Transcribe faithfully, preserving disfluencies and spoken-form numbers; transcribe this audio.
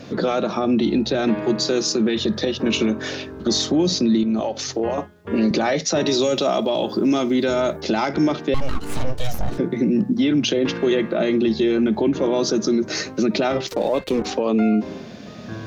Gerade haben die internen Prozesse, welche technische Ressourcen liegen auch vor. Und gleichzeitig sollte aber auch immer wieder klar gemacht werden, in jedem Change-Projekt eigentlich eine Grundvoraussetzung ist, ist eine klare Verortung von